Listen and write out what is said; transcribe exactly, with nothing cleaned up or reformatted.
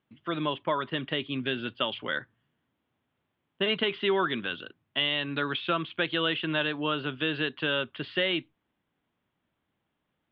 for the most part, with him taking visits elsewhere. Then he takes the Oregon visit, and there was some speculation that it was a visit to to say